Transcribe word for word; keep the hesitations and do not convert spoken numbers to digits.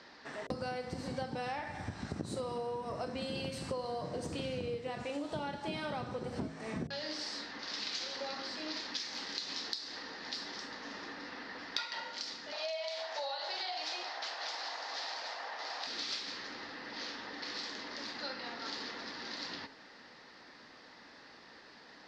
तो guys this is the bat. सो अभी इसको इसकी रैपिंग उतारते हैं और आपको दिखाते हैं। तो ये बॉल भी लेनी थी, इसका क्या